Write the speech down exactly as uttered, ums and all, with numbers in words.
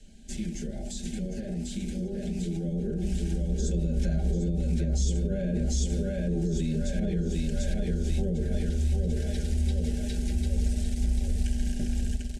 few drops. Go ahead and keep working the rotor, the rotor so that that oil then gets spread, gets spread over the entire, the entire rotor.